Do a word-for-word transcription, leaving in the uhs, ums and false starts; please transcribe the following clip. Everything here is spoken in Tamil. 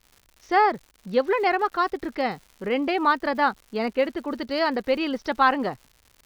சார், எவ்ளோ நேரமா காத்துட்டு இருக்கேன். ரெண்டே மாத்திரை தான். எனக்கு எடுத்து குடுத்துட்டு அந்த பெரிய லிஸ்ட்ட பாருங்க.